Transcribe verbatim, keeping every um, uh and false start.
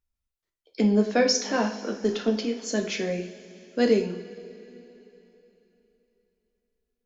In the first half of the twentieth century, Wedding.